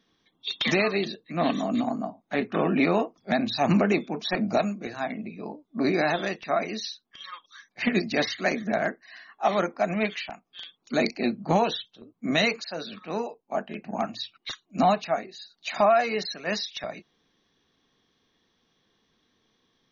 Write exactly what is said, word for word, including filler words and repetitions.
There is, no, no, no, no. I told you, when somebody puts a gun behind you, do you have a choice? No. It is just like that. Our conviction, like a ghost, makes us do what it wants. No choice. Choiceless choice.